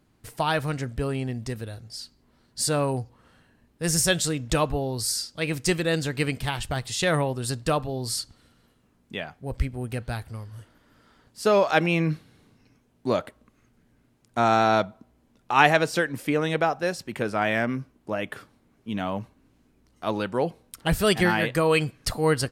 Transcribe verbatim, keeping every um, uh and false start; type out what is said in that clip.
five hundred billion dollars in dividends. So this essentially doubles, like if dividends are giving cash back to shareholders, it doubles yeah. what people would get back normally. So, I mean, look, uh, I have a certain feeling about this because I am like, you know, a liberal. I feel like you're, I, you're going towards a